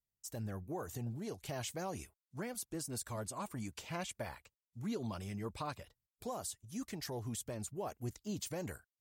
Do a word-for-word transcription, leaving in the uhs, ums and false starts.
than their worth in real cash value. Ramps business cards offer you cash back, real money in your pocket. Plus, you control who spends what with each vendor.